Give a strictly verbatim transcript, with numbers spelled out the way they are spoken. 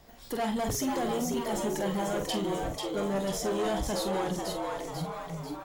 Tras la cita olímpica se trasladó a Chile, donde residió hasta su muerte.